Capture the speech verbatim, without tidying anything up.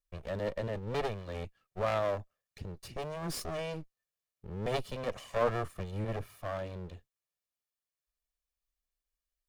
And, and admittingly, while continuously making it harder for you to find